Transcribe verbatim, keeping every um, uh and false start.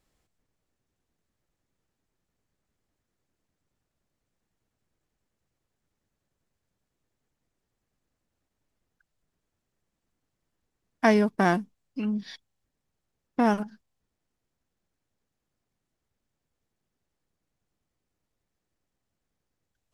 ايوه فعلا. مم. فعلا.